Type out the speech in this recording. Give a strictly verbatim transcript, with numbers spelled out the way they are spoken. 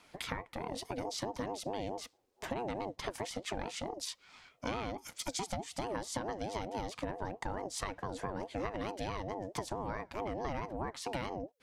characters, I guess, sometimes means putting them in tougher situations. And it's just interesting how some of these ideas kind of like go in cycles where like you have an idea and then it doesn't work and then later it works again.